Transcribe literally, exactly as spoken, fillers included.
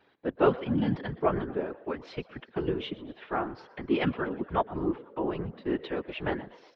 But both England and Brandenburg were in secret collusion with France, and the Emperor would not move owing to the Turkish menace.